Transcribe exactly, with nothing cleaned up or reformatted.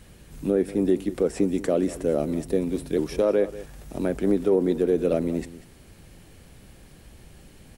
Noi, fiind de echipă sindicalistă a Ministerului Industriei Ușoare, am mai primit două mii de lei de la Minister.